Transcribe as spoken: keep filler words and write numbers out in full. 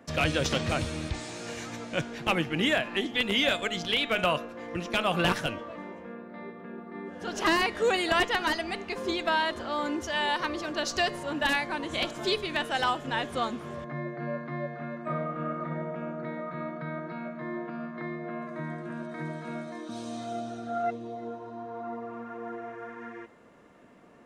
Das kann ich euch doch kann. Aber ich bin hier, ich bin hier und ich lebe noch und ich kann auch lachen. Total cool, die Leute haben alle mitgefiebert und äh, haben mich unterstützt und da konnte ich echt viel, viel besser laufen als sonst.